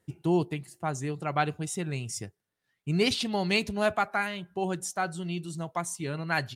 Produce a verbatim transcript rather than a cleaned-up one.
tem que fazer um trabalho com excelência. E neste momento não é para estar em porra de Estados Unidos não passeando na